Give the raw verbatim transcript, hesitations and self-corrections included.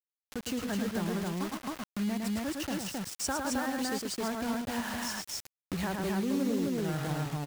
for two hundred dollars on next purchase. South America's parking pass. We have the Lulu in our home.